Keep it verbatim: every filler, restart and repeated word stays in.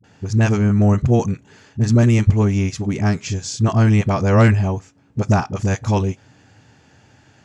has never been more important, as many employees will be anxious not only about their own health, but that of their colleagues.